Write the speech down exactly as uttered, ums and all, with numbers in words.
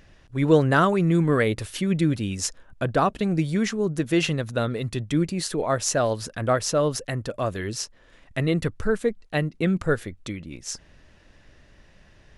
We will now enumerate a few duties, adopting the usual division of them into duties to ourselves and ourselves and to others, and into perfect and imperfect duties.